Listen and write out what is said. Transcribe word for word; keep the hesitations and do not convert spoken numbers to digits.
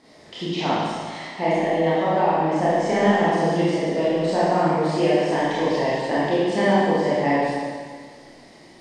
key chance. Հայաստանի նախագահ Արմեն Սարգսյանը հարցազրույց է տվել ռուսական «Ռոսիա քսանչորս» հեռուստաընկերությանը, խոսել հայոց